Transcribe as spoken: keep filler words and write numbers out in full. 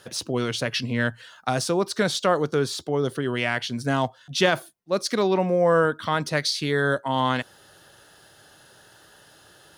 spoiler section here. Uh, so let's going to start with those spoiler-free reactions. Now, Jeff, let's get a little more context here on